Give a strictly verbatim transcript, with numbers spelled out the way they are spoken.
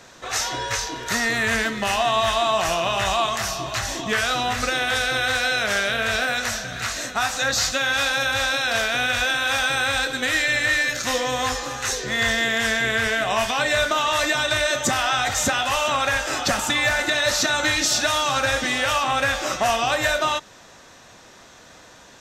امام یه عمره از عشقت میخون. آقای مایل تک سواره، کسی اگه شبیش داره بیاره. آقای ما